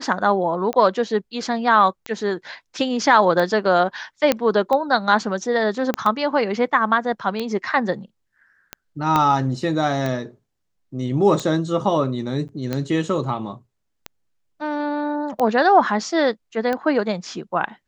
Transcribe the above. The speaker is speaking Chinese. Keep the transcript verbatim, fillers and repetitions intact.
想到我如果就是医生要就是听一下我的这个肺部的功能啊什么之类的，就是旁边会有一些大妈在旁边一直看着你。那你现在你陌生之后，你能你能接受他吗？嗯，我觉得我还是觉得会有点奇怪。